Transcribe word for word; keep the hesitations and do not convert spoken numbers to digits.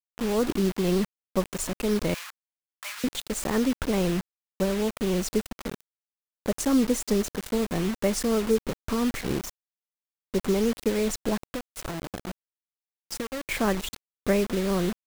Toward evening of the second day, they reached a sandy plain where walking was difficult, but some distance before them they saw a group of palm trees, with many curious black dots, however. So they trudged bravely on,